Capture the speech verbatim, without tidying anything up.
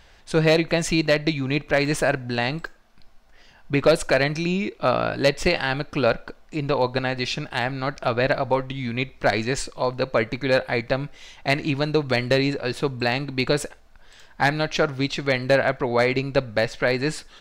So here you can see that the unit prices are blank, because currently uh, let's say I am a clerk in the organization, I am not aware about the unit prices of the particular item, and even the vendor is also blank because I am not sure which vendor are providing the best prices.